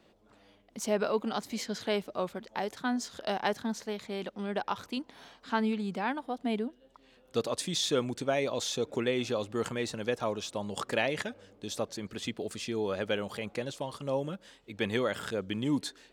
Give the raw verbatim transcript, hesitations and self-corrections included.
Ze hebben ook een advies geschreven over het uitgaans, uh, uitgaansleegheden onder de achttien. Gaan jullie daar nog wat mee doen? Dat advies uh, moeten wij als uh, college, als burgemeester en wethouders dan nog krijgen. Dus dat in principe officieel uh, hebben wij er nog geen kennis van genomen. Ik ben heel erg uh, benieuwd